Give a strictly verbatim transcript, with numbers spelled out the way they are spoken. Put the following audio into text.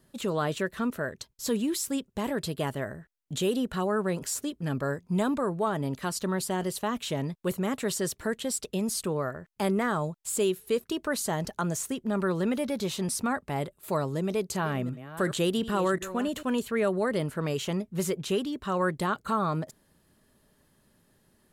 Visualize your comfort so you sleep better together. J D Power ranks Sleep Number number one in customer satisfaction with mattresses purchased in-store. And now, save fifty percent on the Sleep Number Limited Edition Smart Bed for a limited time. For J D Power twenty twenty-three award information, visit j d power dot com.